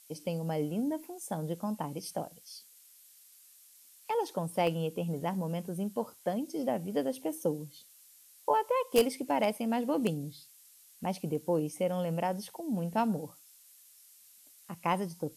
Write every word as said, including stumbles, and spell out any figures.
Eles têm uma linda função de contar histórias. Elas conseguem eternizar momentos importantes da vida das pessoas, ou até aqueles que parecem mais bobinhos, mas que depois serão lembrados com muito amor. A casa de Totó